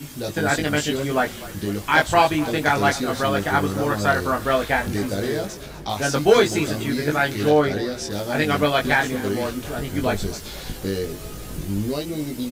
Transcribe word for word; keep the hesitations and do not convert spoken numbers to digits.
I think I mentioned to you, like, I probably think I liked Umbrella Cat. I was more excited for Umbrella Academy season two than The Boys season two because I enjoyed, I think Umbrella Academy a bit more. I think you liked it.